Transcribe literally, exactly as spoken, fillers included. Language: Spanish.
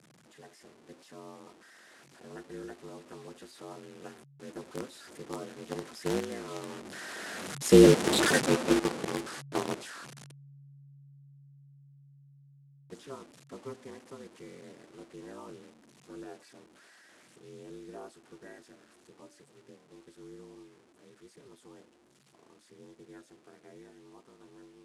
Flexion. De hecho, para una película que me gustan mucho son las de Tom Cruise, tipo de Misión Imposible o... Sí, el personaje de Tom Cruise me gusta mucho. De hecho, Tom Cruise tiene esto de que no tiene doble, doble de acción. Y él graba sus propias escenas, tipo si tiene que subir un edificio, lo sube. O si tiene que quedarse en paracaídas en moto, también